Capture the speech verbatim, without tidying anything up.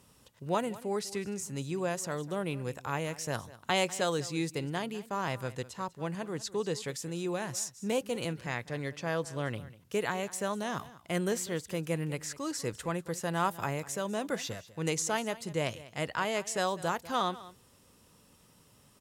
One in four students in the U S are learning with I X L. I X L is used in ninety-five of the top one hundred school districts in the U S. Make an impact on your child's learning. Get I X L now. And listeners can get an exclusive twenty percent off I X L membership when they sign up today at I X L dot com